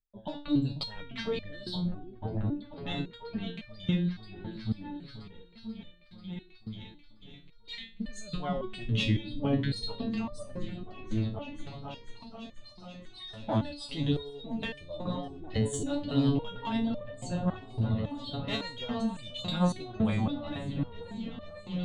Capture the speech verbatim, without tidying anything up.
This is where we can choose when to stop. Honestly, do it's not done when I know it's and just each task away when I know.